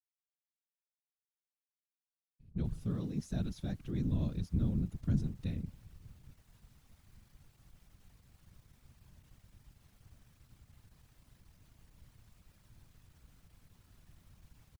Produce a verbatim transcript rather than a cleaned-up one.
No thoroughly satisfactory law is known at the present day.